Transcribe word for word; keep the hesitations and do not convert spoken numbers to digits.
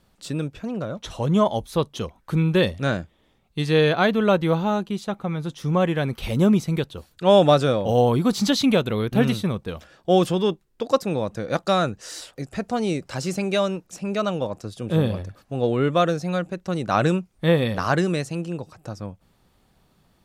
없어지는 편인가요? 전혀 없었죠. 근데 네. 이제 아이돌 라디오 하기 시작하면서 주말이라는 개념이 생겼죠. 어 맞아요. 어 이거 진짜 신기하더라고요. 탈디 씨는 음. 어때요? 어 저도 똑같은 것 같아요. 약간 패턴이 다시 생겨, 생겨난 것 같아서 좀 좋은 네. 것 같아요. 뭔가 올바른 생활 패턴이 나름 네. 나름에 생긴 것 같아서.